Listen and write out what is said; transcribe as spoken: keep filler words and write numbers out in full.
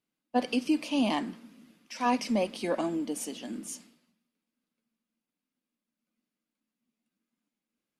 But if you can, try to make your own decisions.